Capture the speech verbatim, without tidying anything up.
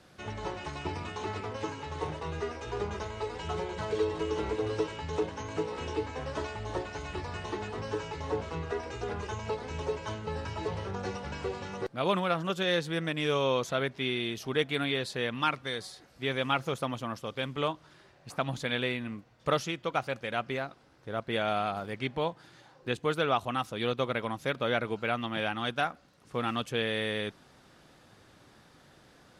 Gabón, buenas noches, bienvenidos a Beti Zurekin. Hoy es eh, martes diez de marzo, estamos en nuestro templo, estamos en el Ein Prosi, toca hacer terapia, terapia de equipo, después del bajonazo. Yo lo tengo que reconocer, todavía recuperándome de Anoeta, fue una noche